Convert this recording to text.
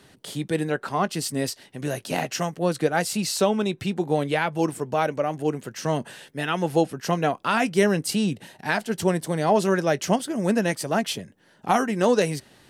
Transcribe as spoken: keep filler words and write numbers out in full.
keep it in their consciousness and be like, yeah, Trump was good. I see so many people going, yeah, I voted for Biden, but I'm voting for Trump. Man, I'm going to vote for Trump. Now, I guaranteed after twenty twenty, I was already like, Trump's going to win the next election. I already know that he's